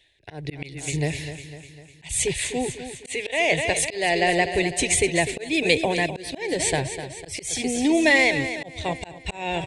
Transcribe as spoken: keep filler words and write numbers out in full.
en deux mille dix-neuf. C'est fou. C'est vrai, parce que la, la, la politique, c'est de la folie, mais on a besoin de ça. Parce que si nous-mêmes, on ne prend pas peur